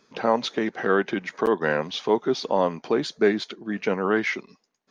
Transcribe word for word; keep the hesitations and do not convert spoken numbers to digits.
Townscape heritage programs focus on place-based regeneration.